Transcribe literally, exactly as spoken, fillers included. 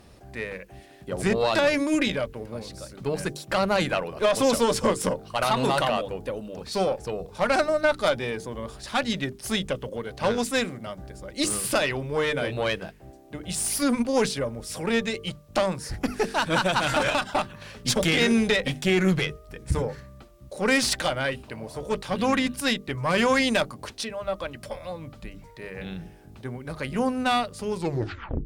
って絶対無理だと思うんですよ、ね、どうせ効かないだろうなって思っちゃう。そうそうそうそう腹の中とって思うし、そうそう腹の中でその針でついたところで倒せるなんてさ、うん、一切思えない、うん、思えない。でも一寸法師はもうそれで行ったんですよ初見でいけるべって、そうこれしかないって、もうそこたどり着いて迷いなく口の中にポーンっていって、うん、でもなんかいろんな想像も